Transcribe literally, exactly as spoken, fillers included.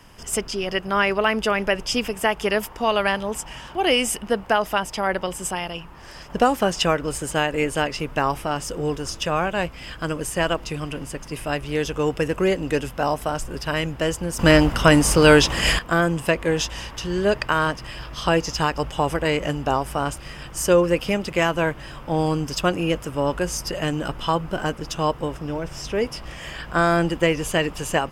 Situated now. Well, I'm joined by the Chief Executive, Paula Reynolds. What is the Belfast Charitable Society? The Belfast Charitable Society is actually Belfast's oldest charity, and it was set up two hundred sixty-five years ago by the great and good of Belfast at the time, businessmen, councillors and vicars, to look at how to tackle poverty in Belfast. So they came together on the twenty-eighth of August in a pub at the top of North Street, and they decided to set up